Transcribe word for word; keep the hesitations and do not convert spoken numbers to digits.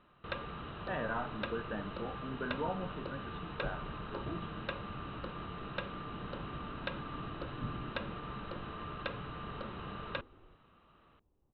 Era, in quel tempo, un bell'uomo che mette sul ferro, robusto.